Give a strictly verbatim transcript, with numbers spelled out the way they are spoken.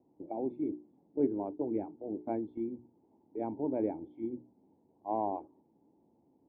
很高兴，为什么中两碰三星，两碰的两星啊？